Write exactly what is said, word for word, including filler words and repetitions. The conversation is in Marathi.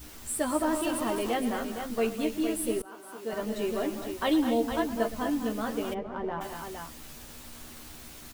सहभागी झालेल्यांना वैद्यकीय सेवा, गरम जेवण आणि मोफत दफन विमा देण्यात आला।